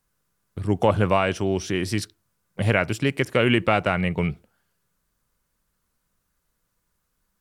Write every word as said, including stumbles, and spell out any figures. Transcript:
rukoilevaisuus, siis herätysliikkeet, jotka ylipäätään niin kuin